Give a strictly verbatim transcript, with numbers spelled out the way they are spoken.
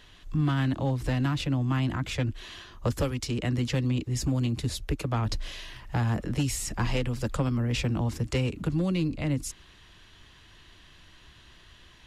man of the National Mine Action Authority, and they joined me this morning to speak about uh, this ahead of the commemoration of the day. Good morning, and it's